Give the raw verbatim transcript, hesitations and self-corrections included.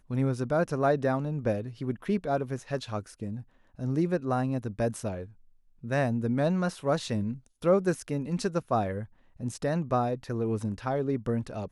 When he was about to lie down in bed, he would creep out of his hedgehog skin and leave it lying at the bedside. Then the men must rush in, throw the skin into the fire, and stand by till it was entirely burnt up.